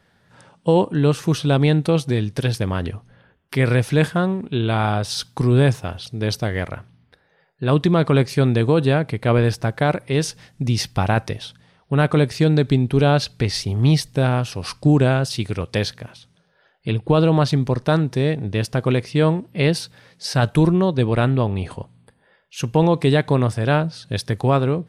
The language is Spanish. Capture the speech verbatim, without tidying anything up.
o los fusilamientos del tres de mayo, que reflejan las crudezas de esta guerra. La última colección de Goya que cabe destacar es Disparates, una colección de pinturas pesimistas, oscuras y grotescas. El cuadro más importante de esta colección es Saturno devorando a un hijo. Supongo que ya conocerás este cuadro,